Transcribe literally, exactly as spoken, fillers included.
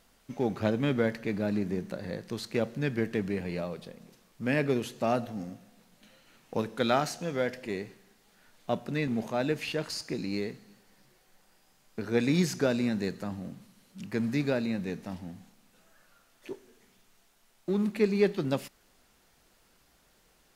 को घर में बैठ के गाली देता है तो उसके अपने बेटे बेहया हो जाएंगे। मैं अगर उस्ताद हूँ और क्लास में बैठ के अपने मुखालिफ शख्स के लिए गलीज़ गालियाँ देता हूँ, गंदी गालियाँ देता हूँ, तो उनके लिए तो नफ